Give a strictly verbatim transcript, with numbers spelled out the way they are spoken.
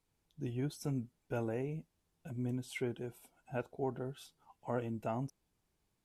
The Houston Ballet administrative headquarters are in downtown.